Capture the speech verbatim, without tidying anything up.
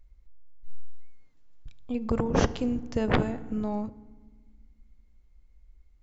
игрушкин тв но